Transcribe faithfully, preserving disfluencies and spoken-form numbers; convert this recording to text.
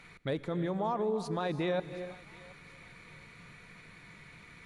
Make 'em your models, my dear.